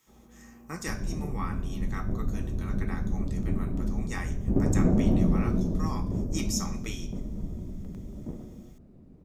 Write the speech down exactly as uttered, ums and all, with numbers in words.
หลังจากที่เมื่อวานนี้นะครับก็คือหนึ่งกรกฎาคมถือเป็นวันประท้วงใหญ่ประจำปีในวาระครบรอบยี่สิบสองปี